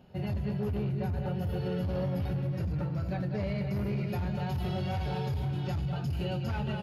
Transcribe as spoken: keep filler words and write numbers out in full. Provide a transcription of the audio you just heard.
Budi jaga matudo, makan be budi lana, jangan kau